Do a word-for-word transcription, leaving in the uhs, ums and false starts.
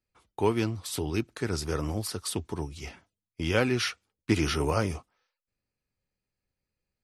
Ковин с улыбкой развернулся к супруге. «Я лишь переживаю.